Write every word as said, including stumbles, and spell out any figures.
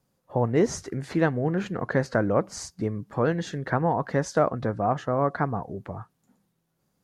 Hornist im Philharmonischen Orchester Łódź, dem Polnischen Kammerorchester und der Warschauer Kammeroper.